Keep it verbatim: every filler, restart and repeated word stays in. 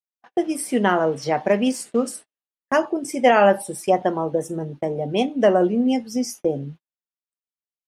En cap addicional als ja previstos, cal considerar l'associat amb el desmantellament de la línia existent.